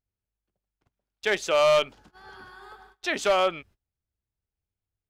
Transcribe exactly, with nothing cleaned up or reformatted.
Jason! Jason!